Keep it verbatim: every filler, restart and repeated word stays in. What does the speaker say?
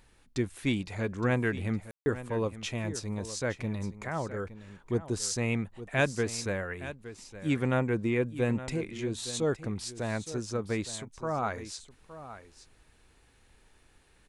Defeat had rendered him fearful of chancing a second encounter with the same adversary, even under the advantageous circumstances of a surprise.